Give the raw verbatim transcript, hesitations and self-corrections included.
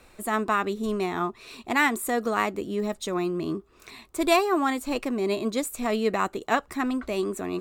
I'm Bobby Hemel, and I am so glad that you have joined me. Today I want to take a minute and just tell you about the upcoming things on